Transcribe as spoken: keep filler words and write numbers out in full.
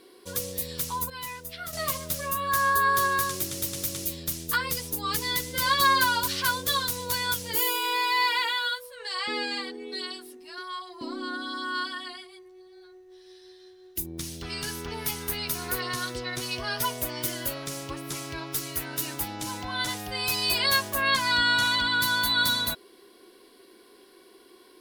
Oh, where I'm coming from. I just wanna know how long will this madness go on? You spin me around, turn me upside. What's a girl to do? I wanna see you frown.